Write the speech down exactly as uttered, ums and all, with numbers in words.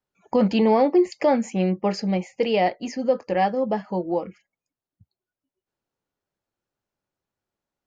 Continuó en Wisconsin por su maestría y su doctorado bajo Wolf.